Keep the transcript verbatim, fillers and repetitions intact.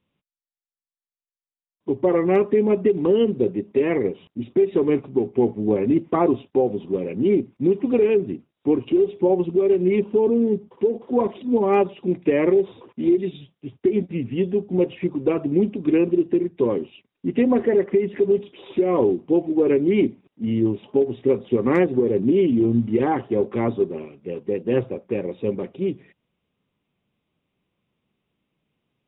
O Paraná tem uma demanda de terras, especialmente do povo guarani, para os povos guarani, muito grande, porque os povos guarani foram um pouco acostumados com terras e eles têm vivido com uma dificuldade muito grande nos territórios. E tem uma característica muito especial: o povo guarani e os povos tradicionais guarani, e o Mbiá, que é o caso da, de, desta terra Sambaqui,